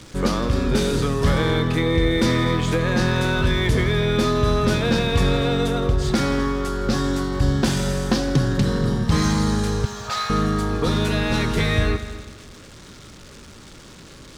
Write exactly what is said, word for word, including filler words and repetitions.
From this wreckage that he lives, but I can't